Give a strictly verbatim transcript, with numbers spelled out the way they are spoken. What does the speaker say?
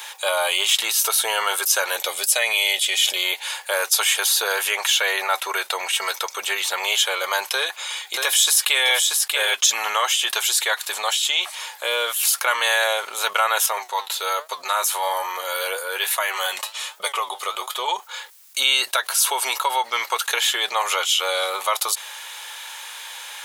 Jeśli stosujemy wyceny, to wycenić, jeśli coś jest większej natury, to musimy to podzielić na mniejsze elementy i te wszystkie, te wszystkie czynności, te wszystkie aktywności w Scrumie zebrane są pod, pod nazwą Refinement Backlogu produktu i tak słownikowo bym podkreślił jedną rzecz, że warto